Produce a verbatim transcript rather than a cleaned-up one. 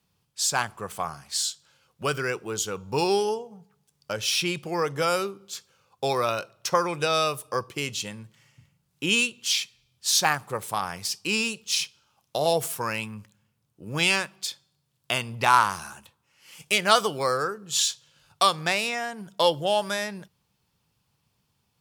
sacrifice. Whether it was a bull, a sheep or a goat, or a turtle dove or pigeon, each sacrifice, each offering went and died. In other words, a man, a woman,